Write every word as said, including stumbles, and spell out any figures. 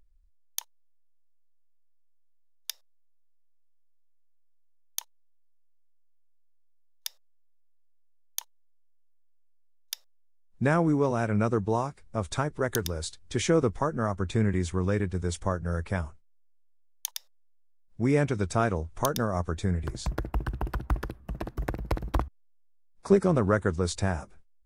Now we will add another block of type record list to show the partner opportunities related to this partner account. We enter the title, Partner Opportunities. Click on the Record List tab.